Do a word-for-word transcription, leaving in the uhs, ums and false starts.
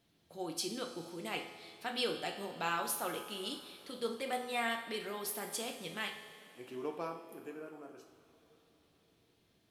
khối chiến lược của khối này. Phát biểu tại cuộc họp báo sau lễ ký, Thủ tướng Tây Ban Nha Pedro Sánchez nhấn mạnh.